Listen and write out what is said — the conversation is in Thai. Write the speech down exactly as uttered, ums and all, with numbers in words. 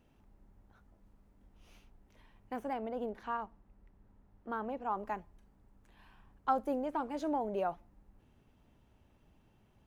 นักแสดงไม่ได้กินข้าวมาไม่พร้อมกันเอาจริงนี่ซ้อมแค่ชั่วโมงเดียว